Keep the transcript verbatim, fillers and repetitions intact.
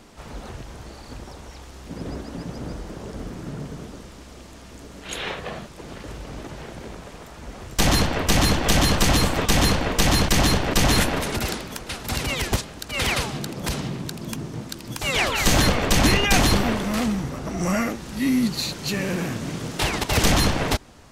Idźcie!